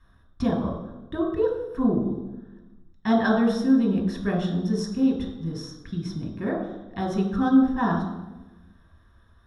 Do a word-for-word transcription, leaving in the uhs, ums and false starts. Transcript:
"Dell, don't be a fool," and other soothing expressions escaped this peacemaker as he clung fast